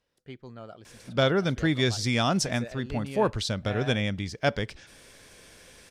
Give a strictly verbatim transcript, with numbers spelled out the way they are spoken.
People know that listen to better than previous Xeons and three point four percent better than A M D's EPYC.